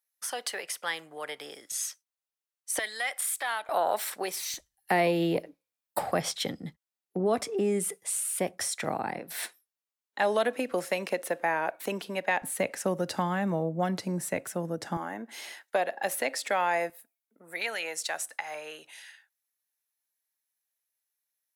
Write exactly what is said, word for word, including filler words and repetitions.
Also to explain what it is. So let's start off with a question. What is sex drive? A lot of people think it's about thinking about sex all the time or wanting sex all the time, but a sex drive really is just a